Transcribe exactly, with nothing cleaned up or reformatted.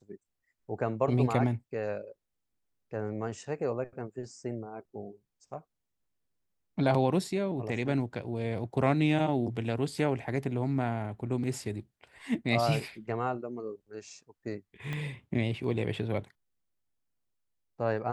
وكان برضو مين معاك كمان؟ آه، كان مش فاكر والله، كان في الصين معاك و... صح لا، هو روسيا ولا وتقريبا وك... وأوكرانيا وبيلاروسيا والحاجات اللي هم كلهم اسيا دي. ماشي. اه الجماعة اللي هم دول، ماشي اوكي. ماشي، قول يا باشا سؤالك. طيب